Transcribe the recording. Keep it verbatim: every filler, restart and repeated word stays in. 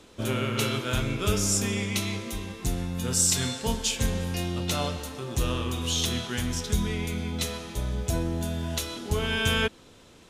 Than the sea, the simple truth about the love she brings to me.